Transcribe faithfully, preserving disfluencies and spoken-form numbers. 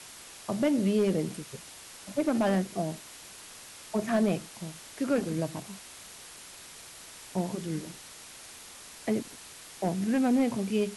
어, 맨 위에 왼쪽에. 일 번 말한, 어, 어, 자네. 어, 그걸 눌러봐봐. 어, 그거 눌러. 아니, 어, 누르면은 거기에